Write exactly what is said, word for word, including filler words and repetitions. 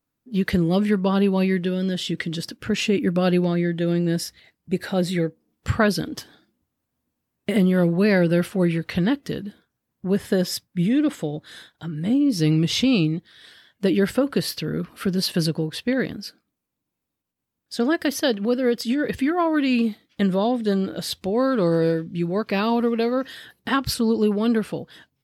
You can love your body while you're doing this. You can just appreciate your body while you're doing this because you're present and you're aware, therefore you're connected with this beautiful, amazing machine that you're focused through for this physical experience. So like I said, whether it's your, if you're already involved in a sport or you work out or whatever, absolutely wonderful.